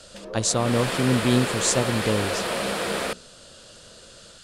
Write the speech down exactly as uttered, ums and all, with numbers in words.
I saw no human being for seven days.